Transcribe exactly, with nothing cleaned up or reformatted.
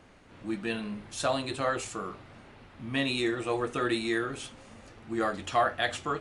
We've been selling guitars for many years, over thirty years. We are guitar experts.